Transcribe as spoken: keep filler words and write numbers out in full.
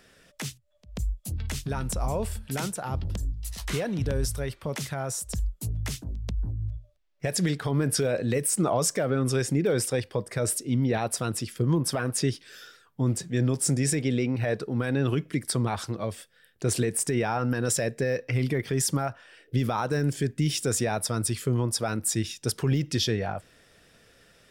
Lanz auf, Lanz ab, der Niederösterreich-Podcast. Herzlich willkommen zur letzten Ausgabe unseres Niederösterreich-Podcasts im Jahr zwanzig fünfundzwanzig. Und wir nutzen diese Gelegenheit, um einen Rückblick zu machen auf das letzte Jahr. An meiner Seite Helga Chrisma. Wie war denn für dich das Jahr zwanzig fünfundzwanzig, das politische Jahr?